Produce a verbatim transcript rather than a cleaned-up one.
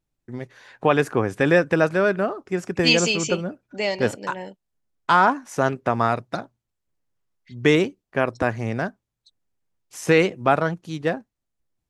Dime, ¿cuál escoges? ¿Te, le- te las leo, no? ¿Quieres que te Sí, diga las sí, preguntas, sí, no? de una, Entonces, de A, una. A, Santa Marta, B, Cartagena, C, Barranquilla